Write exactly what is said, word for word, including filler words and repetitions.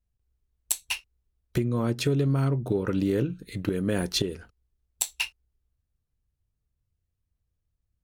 Pingo achole maro guro lyel I dwe me acel.